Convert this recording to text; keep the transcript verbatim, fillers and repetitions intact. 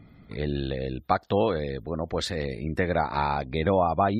El, el pacto, eh, bueno, pues eh, integra a Geroa Bai,